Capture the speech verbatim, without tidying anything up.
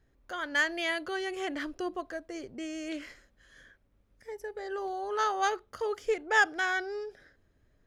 ก่อนหน้าเนี้ยก็ยังเห็นทำตัวปกติดี ใครจะไปรู้เราว่าเขาคิดแบบนั้น